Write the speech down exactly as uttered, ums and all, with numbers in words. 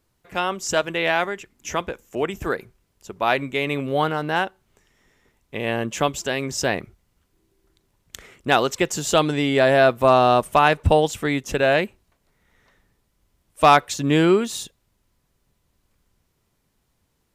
com seven-day average, Trump at forty-three. So Biden gaining one on that, and Trump staying the same. Now, let's get to some of the, I have uh, five polls for you today. Fox News.